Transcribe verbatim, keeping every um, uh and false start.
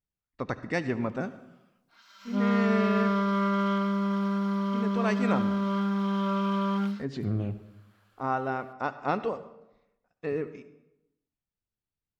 Τα τακτικά γεύματα είναι, είναι τώρα γίναμε. Έτσι. Ναι. Αλλά α, αν το... Ε,